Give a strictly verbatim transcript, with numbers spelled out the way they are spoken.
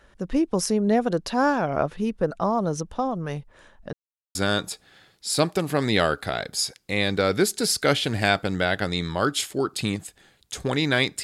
The people seem never to tire of heaping honors upon me. Present something from the archives. And uh, this discussion happened back on the March fourteenth, twenty nineteen